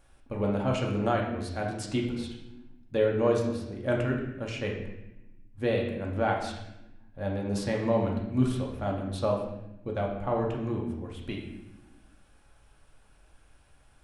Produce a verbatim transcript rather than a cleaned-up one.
But when the hush of the night was at its deepest, there noiselessly entered a shape, vague and vast, and in the same moment Musso found himself without power to move or speak.